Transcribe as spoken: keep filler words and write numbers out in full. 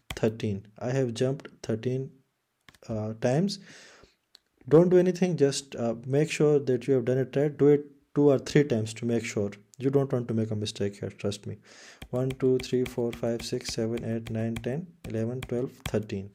thirteen. I have jumped thirteen uh, times. Don't do anything, just uh, make sure that you have done it right. Do it two or three times to make sure. You don't want to make a mistake here, trust me. one, two, three, four, five, six, seven, eight, nine, ten, eleven, twelve, thirteen.